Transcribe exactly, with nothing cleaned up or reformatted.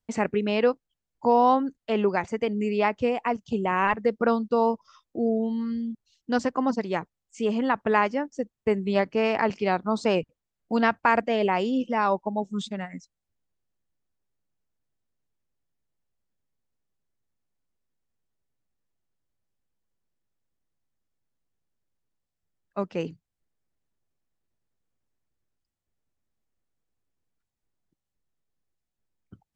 empezar primero con el lugar. Se tendría que alquilar de pronto un, no sé cómo sería. Si es en la playa, se tendría que alquilar, no sé, una parte de la isla o cómo funciona eso. Ok.